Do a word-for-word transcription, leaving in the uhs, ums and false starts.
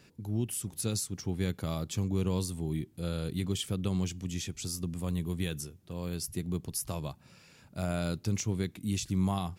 Głód sukcesu człowieka, ciągły rozwój, e, jego świadomość budzi się przez zdobywanie jego wiedzy. To jest jakby podstawa. E, ten człowiek, jeśli ma